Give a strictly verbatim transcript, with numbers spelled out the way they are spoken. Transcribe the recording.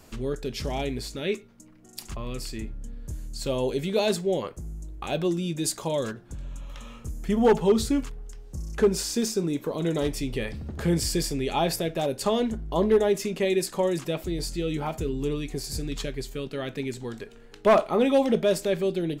worth a try in the snipe. Uh, let's see. So if you guys want, I believe this card, people will post it consistently for under nineteen K. Consistently. I've sniped out a ton. Under nineteen K, this card is definitely a steal. You have to literally consistently check his filter. I think it's worth it. But I'm going to go over the best snipe filter in the